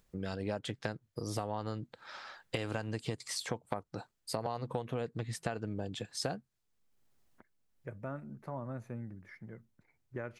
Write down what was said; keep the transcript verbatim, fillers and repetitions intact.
Yani gerçekten zamanın evrendeki etkisi çok farklı. Zamanı kontrol etmek isterdim bence. Sen? Ya ben tamamen senin gibi düşünüyorum. Gerçi